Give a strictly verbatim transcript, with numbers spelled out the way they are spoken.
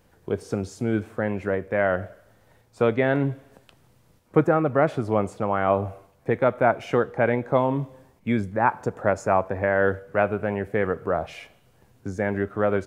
with some smooth fringe right there. So again, put down the brushes once in a while. Pick up that short cutting comb. Use that to press out the hair rather than your favorite brush. This is Andrew Carruthers.